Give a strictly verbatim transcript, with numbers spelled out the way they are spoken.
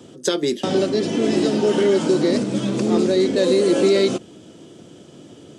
চাবির। বাংলাদেশ ট্যুরিজম বোর্ডের উদ্যোগে আমরা ইতালি এপিআই